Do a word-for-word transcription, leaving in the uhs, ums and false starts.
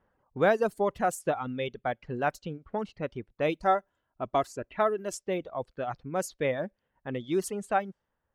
Weather forecasts are made by collecting quantitative data about the current state of the atmosphere and using science